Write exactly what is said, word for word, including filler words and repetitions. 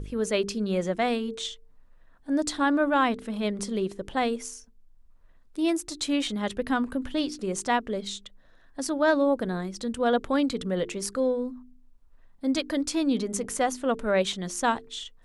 He was eighteen years of age, and the time arrived for him to leave the place. The institution had become completely established as a well-organised and well-appointed military school, and it continued in successful operation as such